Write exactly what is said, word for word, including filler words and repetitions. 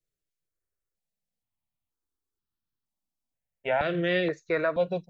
यार मैं इसके अलावा तो